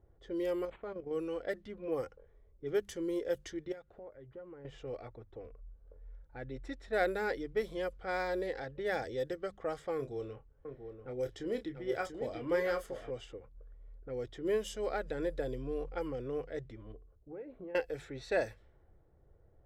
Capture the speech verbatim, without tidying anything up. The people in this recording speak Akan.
tumi amafango no edi mu a yebetumi atu de akọ adwaman so akoton ade titira na yebehia pa ne ade a yede bekora fango no na watumi de bi akọ aman afoforo so na watumi nso adane dane mu ama no edi mu we hia afrise